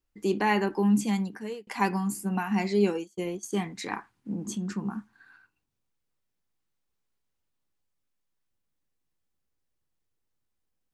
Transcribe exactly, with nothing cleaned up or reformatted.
迪拜的工签，你可以开公司吗？还是有一些限制啊？你清楚吗？